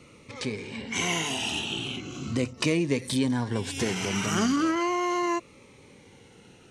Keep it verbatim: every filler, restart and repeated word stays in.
¿Qué? ¿De qué y de quién habla usted, don Domingo?